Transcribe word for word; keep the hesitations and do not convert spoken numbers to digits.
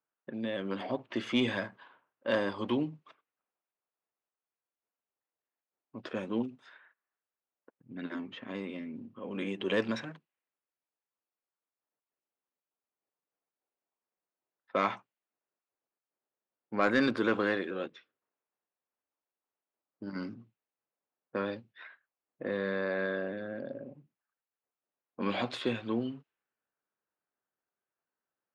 إن بنحط فيها آآ هدوم. نحط فيها هدوم. ما أنا مش عا يعني باقول إيه، دولاب مثلًا؟ صح. وبعدين الدولاب غالي دلوقتي. إمم. تمام. آآ وبنحط فيها هدوم.